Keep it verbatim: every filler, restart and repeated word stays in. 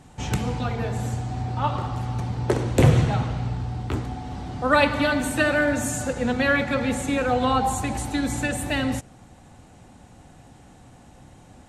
Should look like this. Up, down. All right, young setters, in America we see it a lot, six two systems.